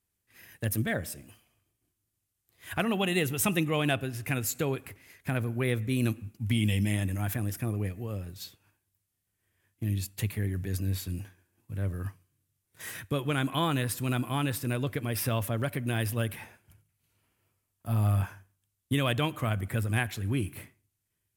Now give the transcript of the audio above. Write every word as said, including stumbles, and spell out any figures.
That's embarrassing. I don't know what it is, but something growing up is kind of stoic, kind of a way of being a, being a man in my family. It's kind of the way it was. You know, you just take care of your business and whatever. But when I'm honest, when I'm honest and I look at myself, I recognize like, uh, you know, I don't cry because I'm actually weak.